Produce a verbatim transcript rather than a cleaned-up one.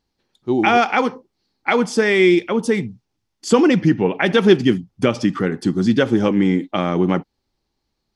Who? Uh, I would, I would say, I would say, so many people. I definitely have to give Dusty credit too, because he definitely helped me uh, with my